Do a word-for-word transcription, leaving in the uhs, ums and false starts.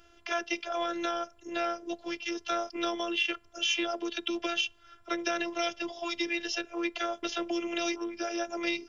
کاتێکەوە نا وەکوی کێتا ناوماڵی شیع بۆتە دوو باش ڕنگدانێ و ڕاستە و خۆی دەبێت لەسەر ئەوەی کە مەسەن بۆ نمونەوەی ڕوویدایان ئەمەی